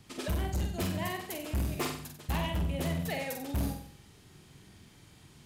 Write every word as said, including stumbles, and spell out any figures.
Toma chocolate para que dé feo.